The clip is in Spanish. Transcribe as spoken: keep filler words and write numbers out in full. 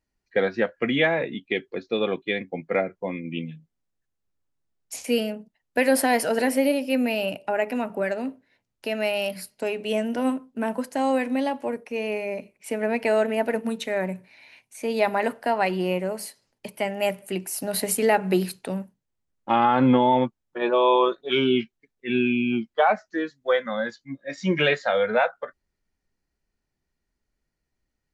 burocracia fría y que pues todo lo quieren comprar con dinero. Sí, pero sabes, otra serie que me, ahora que me acuerdo, que me estoy viendo, me ha costado vérmela porque siempre me quedo dormida, pero es muy chévere. Se llama Los Caballeros, está en Netflix, no sé si la has visto. Ah, no, pero el, el cast es bueno, es, es inglesa, ¿verdad? Porque